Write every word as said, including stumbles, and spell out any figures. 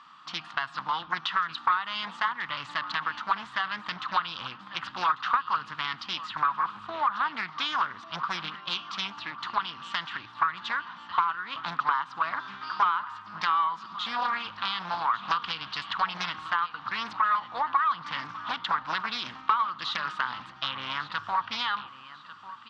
Teak Festival returns Friday and Saturday, September twenty-seventh and twenty-eighth. Explore truckloads of antiques from over four hundred dealers, including eighteenth through twentieth century furniture, pottery and glassware, clocks, dolls, jewelry, and more. Located just twenty minutes south of Greensboro or Burlington, head toward Liberty and follow the show signs, eight a.m. to four p.m.